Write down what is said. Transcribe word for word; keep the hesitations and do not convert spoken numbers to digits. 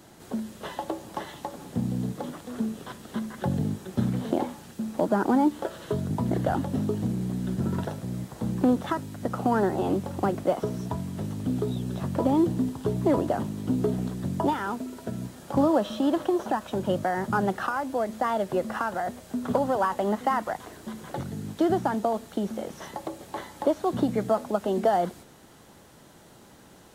Here, hold that one in. There we go. And tuck the corner in like this. Tuck it in. There we go. Now, glue a sheet of construction paper on the cardboard side of your cover, overlapping the fabric. Do this on both pieces. This will keep your book looking good